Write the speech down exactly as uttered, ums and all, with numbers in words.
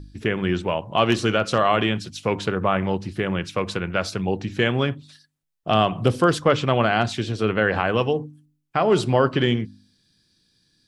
multifamily as well. Obviously, that's our audience. It's folks that are buying multifamily. It's folks that invest in multifamily. Um, the first question I want to ask you is just at a very high level. How is marketing